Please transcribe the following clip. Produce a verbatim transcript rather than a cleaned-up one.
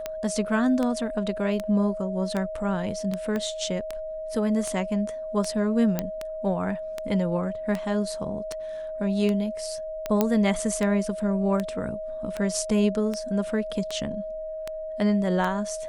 as the granddaughter of the Great Mogul was our prize in the first ship, so in the second was her women, or, in a word, her household, her eunuchs, all the necessaries of her wardrobe, of her stables, and of her kitchen. And in the last,